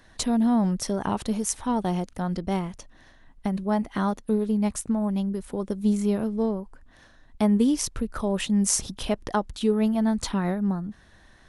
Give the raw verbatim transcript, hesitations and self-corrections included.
return home till after his father had gone to bed, and went out early next morning before the vizier awoke, and these precautions he kept up during an entire month.